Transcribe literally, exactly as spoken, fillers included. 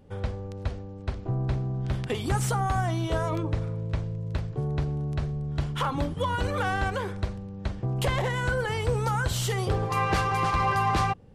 Yes, I am. I'm a one-man killing machine.